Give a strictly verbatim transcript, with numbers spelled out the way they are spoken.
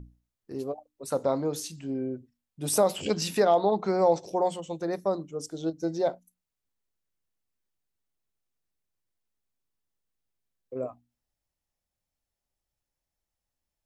Et voilà, ça permet aussi de, de s'instruire différemment qu'en scrollant sur son téléphone. Tu vois ce que je veux te dire? Voilà.